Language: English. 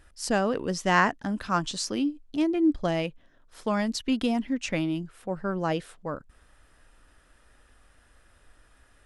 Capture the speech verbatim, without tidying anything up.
So it was that, unconsciously and in play, Florence began her training for her life work.